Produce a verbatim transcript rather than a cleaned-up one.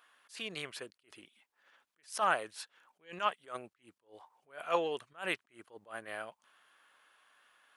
seen him, said Kitty. Besides, we're not young people, we're old married people by now.